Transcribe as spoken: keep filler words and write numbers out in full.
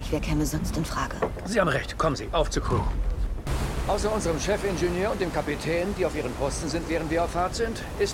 Wer käme sonst in Frage? Sie haben recht. Kommen Sie, auf zur Crew. Außer unserem Chefingenieur und dem Kapitän, die auf ihren Posten sind, während wir auf Fahrt sind, ist